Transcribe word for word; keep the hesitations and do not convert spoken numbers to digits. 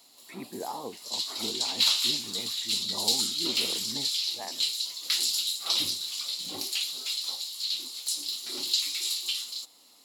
people out of your life, even if you know you will miss them.